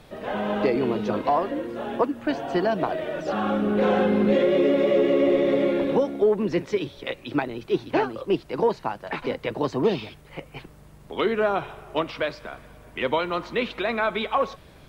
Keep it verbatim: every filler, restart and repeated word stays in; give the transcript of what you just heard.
Der junge John Alden und Priscilla Mullins. Hoch oben sitze ich. Ich meine nicht ich, ich meine nicht mich, der Großvater, der, der große William. Brüder und Schwestern, wir wollen uns nicht länger wie aus...